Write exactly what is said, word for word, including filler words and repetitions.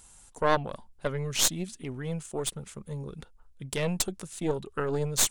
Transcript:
Cromwell, having received a reinforcement from England, again took the field early in the